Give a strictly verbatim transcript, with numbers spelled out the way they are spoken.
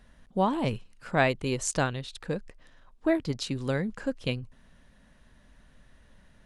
"Why," cried the astonished cook, "where did you learn cooking?"